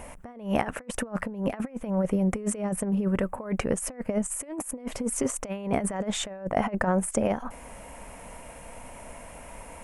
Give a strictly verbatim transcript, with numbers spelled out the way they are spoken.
Benny, at first welcoming everything with the enthusiasm he would accord to a circus, soon sniffed his disdain as at a show that had gone stale.